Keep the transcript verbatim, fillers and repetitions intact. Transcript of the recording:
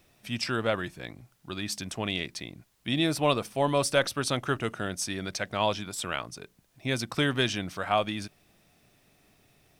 Future of Everything, released in twenty eighteen. Vina is one of the foremost experts on cryptocurrency and the technology that surrounds it. He has a clear vision for how these